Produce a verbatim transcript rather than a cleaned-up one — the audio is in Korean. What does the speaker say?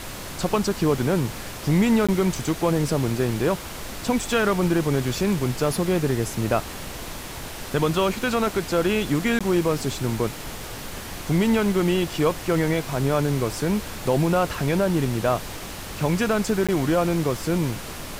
첫 번째 키워드는 국민연금 주주권 행사 문제인데요. 청취자 여러분들이 보내주신 문자 소개해드리겠습니다. 네, 먼저 휴대전화 끝자리 육일구이 번 쓰시는 분. 국민연금이 기업 경영에 관여하는 것은 너무나 당연한 일입니다. 경제단체들이 우려하는 것은